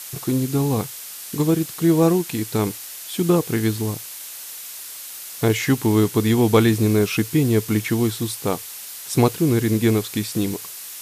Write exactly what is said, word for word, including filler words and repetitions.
Так и не дала. Говорит, криворукие там, сюда привезла. Ощупываю под его болезненное шипение плечевой сустав. Смотрю на рентгеновский снимок.